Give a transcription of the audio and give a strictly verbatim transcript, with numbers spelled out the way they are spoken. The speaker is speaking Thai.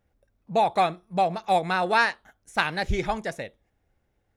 บอกก่อนบอกมาออกมาว่าสามนาทีห้องจะเสร็จ